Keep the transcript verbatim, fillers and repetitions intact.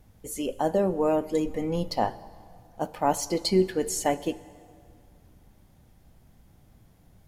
is the otherworldly Benita, a prostitute with psychic